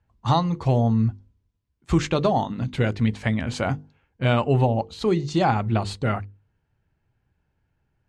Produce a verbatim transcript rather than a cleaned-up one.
Han kom första dagen, tror jag, till mitt fängelse och var så jävla stök.